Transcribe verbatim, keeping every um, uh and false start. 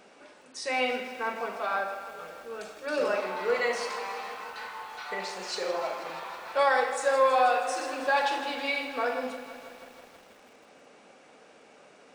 Same, nine point five. Really, really like it. Really nice. Finish the show out. Alright, so uh, this has been Thatcher T V. My name's